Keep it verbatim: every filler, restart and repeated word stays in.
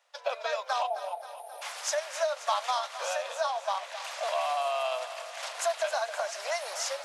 没有空哦。生字很忙啊，生字好忙。哇，这真的很可惜，因为你先。